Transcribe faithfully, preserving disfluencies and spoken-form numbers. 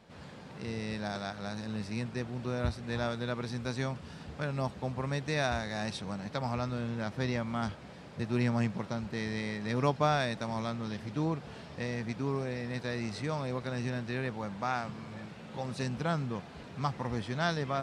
eh, la, la, la, en el siguiente punto de la, de la, de la presentación, bueno, nos compromete a, a eso. Bueno, estamos hablando de la feria más de turismo más importante de, de Europa, estamos hablando de Fitur. Eh, Fitur en esta edición, igual que en la edición anterior, pues va concentrando más profesionales, va